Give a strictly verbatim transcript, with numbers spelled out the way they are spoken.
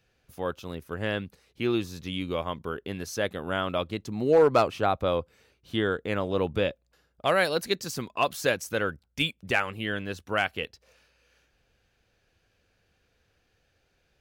Unfortunately for him, he loses to Hugo Humbert in the second round. I'll get to more about Shapo here in a little bit. All right, let's get to some upsets that are deep down here in this bracket.